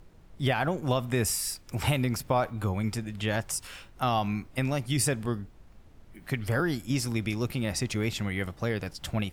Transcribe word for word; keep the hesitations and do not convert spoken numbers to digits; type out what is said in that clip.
Yeah, I don't love this landing spot going to the Jets. Um, and like you said, we're could very easily be looking at a situation where you have a player that's twenty